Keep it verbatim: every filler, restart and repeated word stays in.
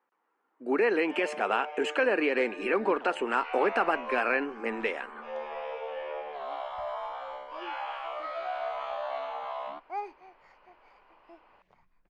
Gure lehen kezka da Euskal Herriaren iraunkortasuna hogeita bat garren mendean.